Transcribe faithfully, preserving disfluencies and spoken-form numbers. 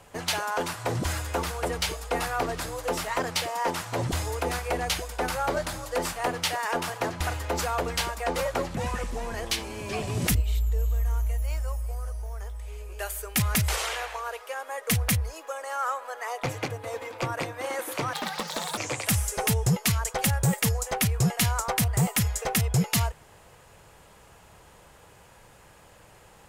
मुझे कुत्ते का वजूद शहरता है खुदा गेरा कुत्ते का वजूद शहरता है मन पर्चा बना के दे दो कौन कौन थे लिस्ट बना के दे दो कौन कौन थे दस मार मार मार के मैं ढूंढ नहीं बनया मैंने जितने भी मारे में सारे दस लोग मार के मैं ढूंढ नहीं बनया मैंने जितने भी मार